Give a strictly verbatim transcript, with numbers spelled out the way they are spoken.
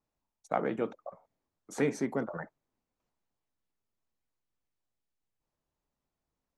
¿sabes? Yo, sí, sí, cuéntame.